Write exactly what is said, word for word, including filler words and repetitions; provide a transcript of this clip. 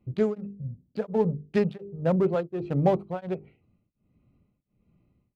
doing double-digit numbers like this and multiplying it,